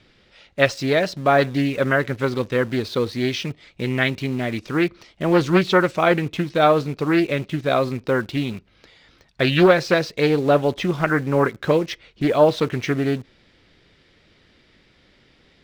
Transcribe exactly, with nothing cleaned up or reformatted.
S T S by the American Physical Therapy Association in nineteen ninety-three and was recertified in two thousand three and two thousand thirteen. A U S S A Level two hundred Nordic coach, he also contributed